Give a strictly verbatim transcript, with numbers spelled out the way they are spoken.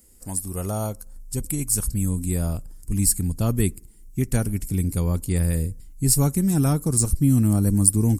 मजदूर हलाक जबकि एक जख्मी हो गया। पुलिस के मुताबिक ये टारगेट किलिंग का वाकया है। इस वाकये में हलाक और जख्मी होने वाले मजदूरों